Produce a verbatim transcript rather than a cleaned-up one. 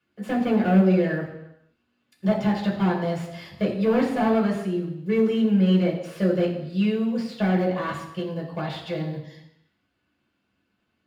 something earlier that touched upon this, that your celibacy really made it so that you started asking the question,